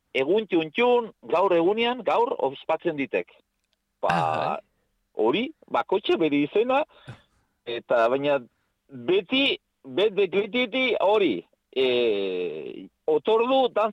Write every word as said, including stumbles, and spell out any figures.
egun txuntxun, gaur egunean, gaur ospatzen ditek. Ba, hori, bakotxe bere izena, eta baina beti, bet, bet, beti hori, e, otordu dan